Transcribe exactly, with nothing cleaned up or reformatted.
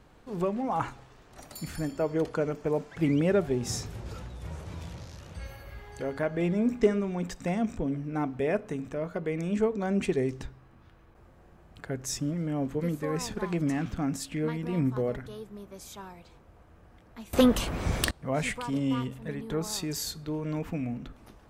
Vamos lá. Enfrentar o Velkhana pela primeira vez. Eu acabei nem tendo muito tempo na beta, então eu acabei nem jogando direito. Cutscene, meu avô me deu esse fragmento antes de eu ir embora. Eu acho que ele trouxe isso do Novo Mundo.